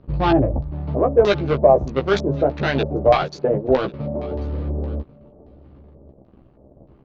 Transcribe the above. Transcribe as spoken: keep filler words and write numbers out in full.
Climate. And what they're looking for fossils, the first is not trying to survive, staying warm.